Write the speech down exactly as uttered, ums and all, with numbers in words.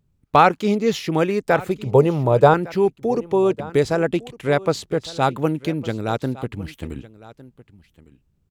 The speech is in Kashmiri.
پارکہِ ہٕنٛدِس شُمٲلی طرفٕک بۄنِم مٲدان چھُ پوٗرٕ پٲٹھۍ بیسالٹک ٹریپس پٮ۪ٹھ ساگون کٮ۪ن جنگلاتن پٮ۪ٹھ مشتمل۔